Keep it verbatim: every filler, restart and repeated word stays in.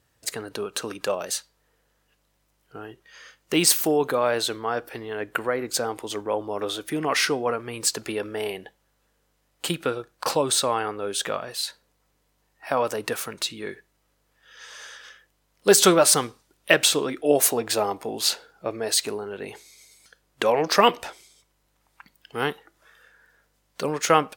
He's going to do it till he dies. Right? These four guys, in my opinion, are great examples of role models. If you're not sure what it means to be a man, keep a close eye on those guys. How are they different to you? Let's talk about some absolutely awful examples of masculinity. Donald Trump. Right? Donald Trump